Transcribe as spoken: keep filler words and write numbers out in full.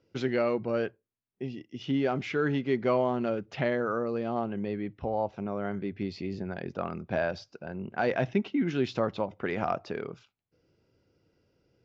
years ago, but he, he I'm sure he could go on a tear early on and maybe pull off another M V P season that he's done in the past. And I, I think he usually starts off pretty hot too.